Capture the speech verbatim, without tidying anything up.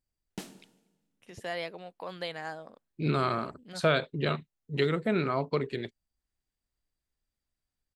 que estaría como condenado. No, o No. sea, yo, yo creo que no, porque